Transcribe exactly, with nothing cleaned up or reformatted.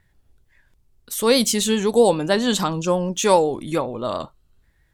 所以其实如果我们在日常中就有了